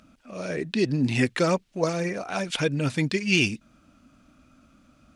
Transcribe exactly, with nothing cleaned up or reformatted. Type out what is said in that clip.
I didn't hiccup. Why, I've had nothing to eat.